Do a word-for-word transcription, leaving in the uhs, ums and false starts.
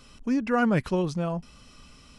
Will you dry my clothes now?